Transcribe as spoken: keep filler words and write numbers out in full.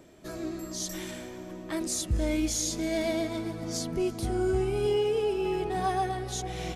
And spaces between us.